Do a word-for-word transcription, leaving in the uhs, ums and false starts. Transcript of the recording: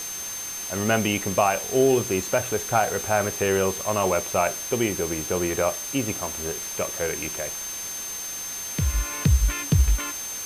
And remember, you can buy all of these specialist kite repair materials on our website, w w w dot easy composites dot co dot u k.